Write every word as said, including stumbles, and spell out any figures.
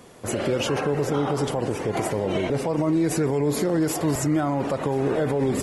Pierwszą szkołą podstawową, po czwartą szkołą podstawową. Reforma nie jest rewolucją, jest to zmianą, taką ewolucją.